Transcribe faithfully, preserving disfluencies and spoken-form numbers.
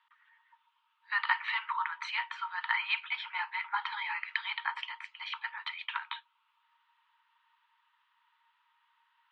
Wird ein Film produziert, so wird erheblich mehr Bildmaterial gedreht, als letztlich benötigt wird.